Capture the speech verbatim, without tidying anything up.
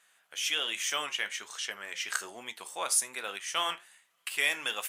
השיר הראשון שהם, שהם שחררו מתוכו, הסינגל הראשון, כן מרפא